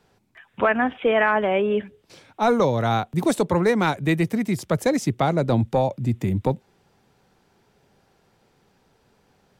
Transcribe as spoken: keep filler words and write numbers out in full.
Buonasera a lei. Allora, di questo problema dei detriti spaziali si parla da un po' di tempo.